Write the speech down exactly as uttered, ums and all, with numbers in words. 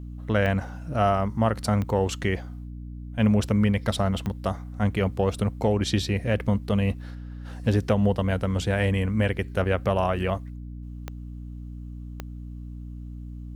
Leen, ää, Mark Jankowski, en muista minnekä sainas, mutta hänkin on poistunut, Cody Sisi Edmontoniin, ja sitten on muutamia tämmöisiä ei niin merkittäviä pelaajia.